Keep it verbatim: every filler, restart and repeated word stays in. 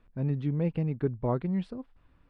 And did you make any good bargain yourself?